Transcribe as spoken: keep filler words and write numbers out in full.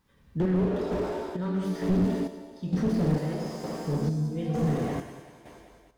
De l'autre, l'industrie qui pousse à la baisse pour diminuer les salaires.